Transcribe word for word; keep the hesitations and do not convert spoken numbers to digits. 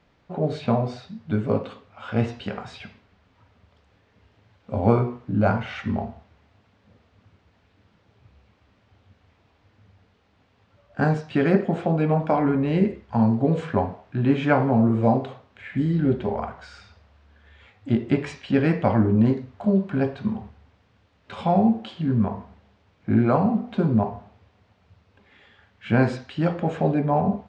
conscience de votre respiration. Relâchement. Inspirez profondément par le nez en gonflant légèrement le ventre puis le thorax. Et expirez par le nez complètement, tranquillement, lentement. J'inspire profondément